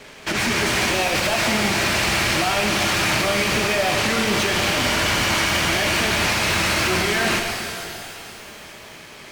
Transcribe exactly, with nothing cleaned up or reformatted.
This is the uh, vacuum line going into the uh, fuel injection. Connected to here.